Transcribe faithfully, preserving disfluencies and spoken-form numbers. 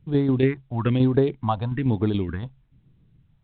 വേയുടെ ഉടമയുടെ മകന്റെ മുകളിലൂടെ